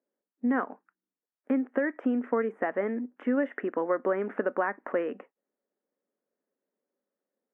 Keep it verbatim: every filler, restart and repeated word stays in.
No. In thirteen forty-seven, Jewish people were blamed for the Black Plague.